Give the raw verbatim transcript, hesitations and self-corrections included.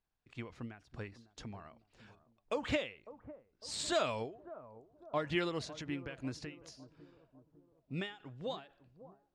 pick you up from Matt's place tomorrow. Okay, so our dear little sister being back in the States, Matt, what